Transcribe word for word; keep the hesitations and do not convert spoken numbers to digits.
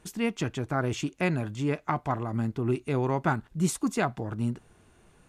Industrie, Cercetare și Energie a Parlamentului European. Discuția pornind